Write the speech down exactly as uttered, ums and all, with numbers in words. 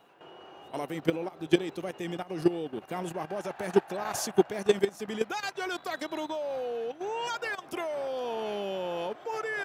Ela vem pelo lado direito, vai terminar o jogo. Carlos Barbosa perde o clássico, perde a invencibilidade. Olha o toque pro gol. Lá dentro. Murilo.